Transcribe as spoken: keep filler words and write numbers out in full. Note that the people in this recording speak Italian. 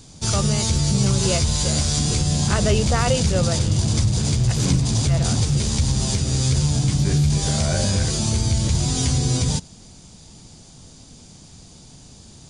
come non riesce ad aiutare i giovani a sentire oggi. Sì, sì, eh.